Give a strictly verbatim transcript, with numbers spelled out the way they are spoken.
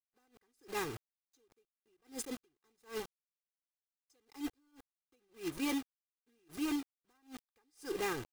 Ban Cán sự Đảng, Chủ tịch Ủy ban nhân dân tỉnh An Giang. Trần Anh Thư, tỉnh ủy viên, Ủy viên Ban Cán sự Đảng,